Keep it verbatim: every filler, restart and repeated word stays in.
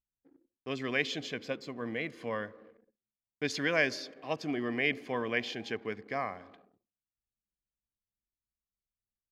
Those relationships, that's what we're made for. But it's to realize, ultimately, we're made for a relationship with God.